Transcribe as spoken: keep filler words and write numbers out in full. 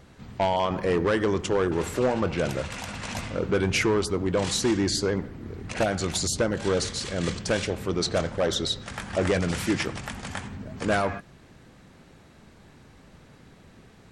on a regulatory reform agenda uh, that ensures that we don't see these same kinds of systemic risks and the potential for this kind of crisis again in the future. Now,